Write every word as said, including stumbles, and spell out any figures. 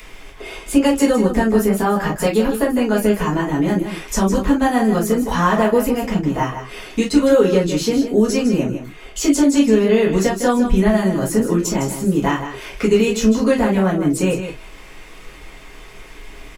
생각지도 못한 곳에서 갑자기 확산된 것을 감안하면 정부 탓만하는 것은 과하다고 생각합니다. 유튜브로 의견 주신 오직님, 신천지 교회를 무작정 비난하는 것은 옳지 않습니다. 그들이 중국을 다녀왔는지